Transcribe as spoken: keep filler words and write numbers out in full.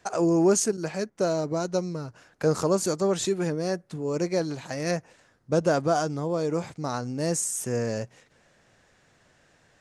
ووصل لحتة بعد ما كان خلاص يعتبر شبه مات ورجع للحياة. بدأ بقى ان هو يروح مع الناس،